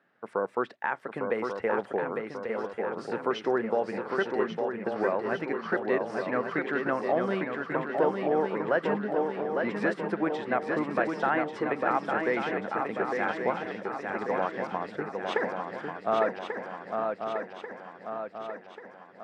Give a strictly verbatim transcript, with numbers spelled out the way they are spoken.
for our first African-based tale of horror. This is the first story involving the cryptid as well. And I think a cryptid is, you know, creatures known only from folklore or legend, the existence of which is not proven by scientific observation. I think of Sasquatch, I think of the Loch Ness Monster. Sure. Uh, sure. Uh, sure. Uh, sure.